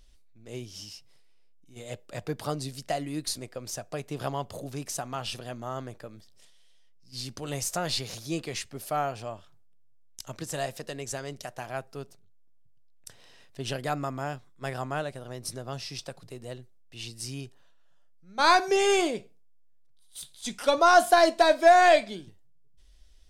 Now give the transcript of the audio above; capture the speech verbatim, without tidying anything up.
Mais il, il, elle, elle peut prendre du Vitalux, mais comme ça n'a pas été vraiment prouvé que ça marche vraiment, mais comme... J'ai, pour l'instant, j'ai rien que je peux faire, genre. En plus, elle avait fait un examen de cataracte, tout. Fait que je regarde ma mère, ma grand-mère, elle a quatre-vingt-dix-neuf ans, je suis juste à côté d'elle. Puis j'ai dit, « Mamie! Tu, tu commences à être aveugle! »